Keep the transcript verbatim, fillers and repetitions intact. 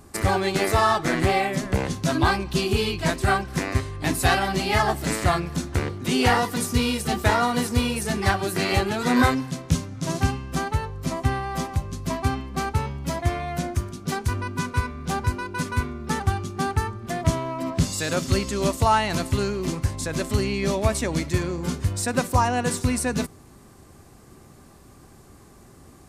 Combing his auburn hair, the monkey he got drunk and sat on the elephant's trunk. The elephant sneezed and fell on his knees, and that was the end of the monk. Said a flea to a fly and a flew. Said the flea, oh, what shall we do? Said the fly, let us flee. Said the